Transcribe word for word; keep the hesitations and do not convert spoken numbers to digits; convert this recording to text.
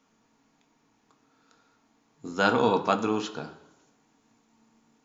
здорово подружка